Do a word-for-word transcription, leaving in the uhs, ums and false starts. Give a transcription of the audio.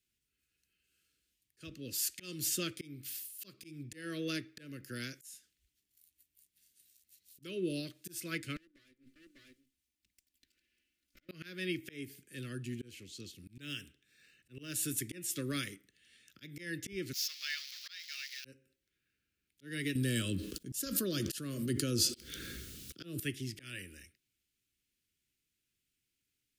Couple of scum-sucking, fucking derelict Democrats. They'll walk just like Hunter Biden. Hunter Biden. I don't have any faith in our judicial system. None. Unless it's against the right. I guarantee if it's somebody on the right going to get it, they're going to get nailed. Except for like Trump, because I don't think he's got anything.